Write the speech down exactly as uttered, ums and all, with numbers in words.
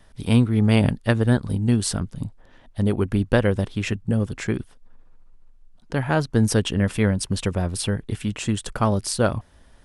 The angry man evidently knew something, and it would be better that he should know the truth. There has been such interference, Mister Vavasor, if you choose to call it so.